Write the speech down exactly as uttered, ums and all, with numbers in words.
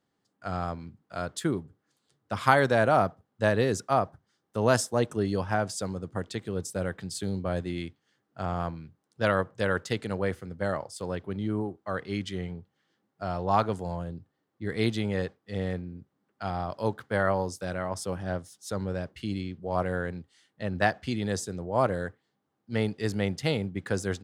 um, uh, tube. The higher that up, that is up, the less likely you'll have some of the particulates that are consumed by the um, that are that are taken away from the barrel. So like when you are aging uh, Lagavulin, you're aging it in uh, oak barrels that are also have some of that peaty water, and and that peatiness in the water main, is maintained because there's